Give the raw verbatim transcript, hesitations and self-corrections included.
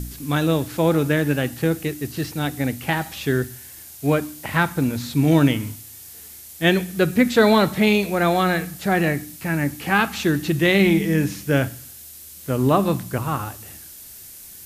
My little photo there that I took, it, it's just not going to capture what happened this morning. And the picture I want to paint, what I want to try to kind of capture today is the, the love of God.